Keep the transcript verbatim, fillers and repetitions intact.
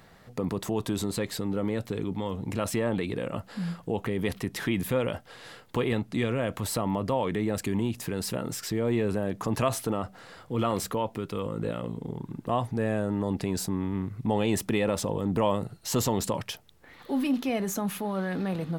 På tvåtusensexhundra meter, glaciären ligger där då, mm. åka i vettigt skidföre. På en, göra det här på samma dag, det är ganska unikt för en svensk. Så jag ger de här kontrasterna och landskapet och det, och, ja, det är någonting som många inspireras av, en bra säsongstart. Och vilka är det som får möjligheten